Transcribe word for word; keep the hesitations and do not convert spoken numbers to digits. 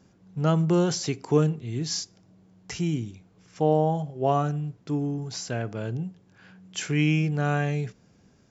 number sequence is T four one two seven three nine